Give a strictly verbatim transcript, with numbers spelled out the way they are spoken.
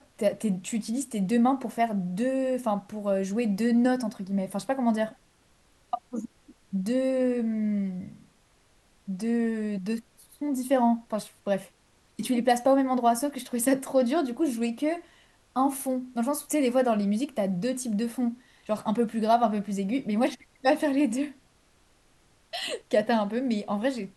t'as- t'es- tu utilises tes deux mains pour faire deux, enfin pour euh, jouer deux notes entre guillemets. Enfin, je sais pas comment dire. Deux, hum, deux, deux sons différents. Enfin, je- bref. Et tu les places pas au même endroit, sauf que je trouvais ça trop dur. Du coup, je jouais que un fond. Dans le sens où, tu sais, des fois dans les musiques, t'as deux types de fonds. Genre un peu plus grave, un peu plus aigu. Mais moi, je peux pas faire les deux. Cata un peu, mais en vrai, j'ai